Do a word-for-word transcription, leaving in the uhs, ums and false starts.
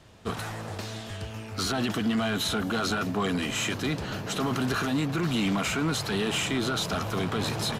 Сзади поднимаются газоотбойные щиты, чтобы предохранить другие машины, стоящие за стартовой позицией.